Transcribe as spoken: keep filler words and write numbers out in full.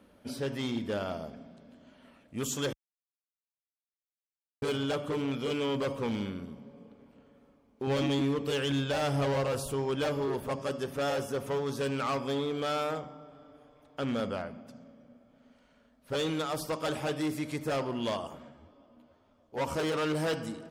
سديدا يصلح لكم ذنوبكم ومن يطع الله ورسوله فقد فاز فوزا عظيما. أما بعد، فإن أصدق الحديث كتاب الله، وخير الهدي